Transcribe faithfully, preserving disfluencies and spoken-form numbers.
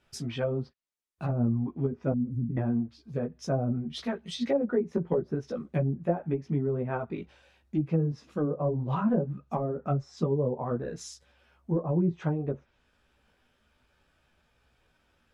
some shows um, with um, her band that um, she's got she's got a great support system, and that makes me really happy, because for a lot of our us solo artists, we're always trying to